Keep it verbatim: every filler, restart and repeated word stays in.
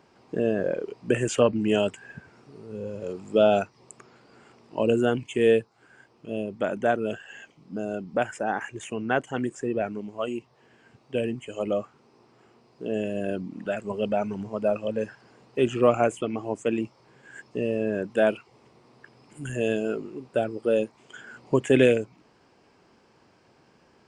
به حساب میاد و عارضم که در بحث اهل سنت هم یک سری برنامه هایی داریم که حالا در واقع برنامه ها در حال اجرا هست و محافلی در در واقع هتل